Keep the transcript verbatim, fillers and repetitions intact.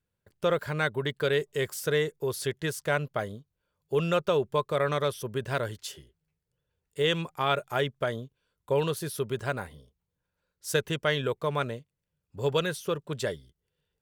ଡାକ୍ତରଖାନାଗୁଡ଼ିକରେ X-ray ଓ CT scan ପାଇଁ ଉନ୍ନତ ଉପକରଣର ସୁବିଧା ରହିଛି । ଏମ୍. ଆର୍. ଆଇ. ପାଇଁ କୌଣସି ସୁବିଧା ନାହିଁ, ସେଥିପାଇଁ ଲୋକମାନେ ଭୁବନେଶ୍ୱରକୁ ଯାଇ